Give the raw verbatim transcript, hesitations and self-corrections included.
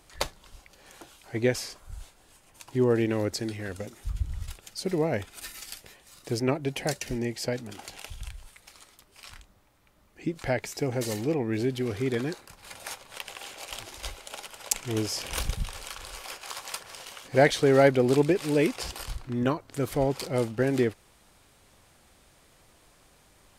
I guess you already know what's in here, but so do I. It does not detract from the excitement. Heat pack still has a little residual heat in it. It was, it actually arrived a little bit late, not the fault of Brandy of